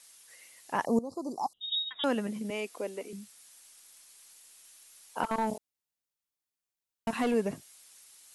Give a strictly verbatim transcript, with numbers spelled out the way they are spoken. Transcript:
ع- وناخد الأكل ولا من هناك ولا ايه؟ اه، حلو ده.